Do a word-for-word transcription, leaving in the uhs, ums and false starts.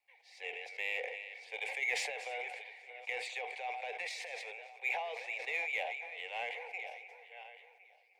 See this mate, so the figure seven gets job done, but this seven, we hardly knew ya, you know.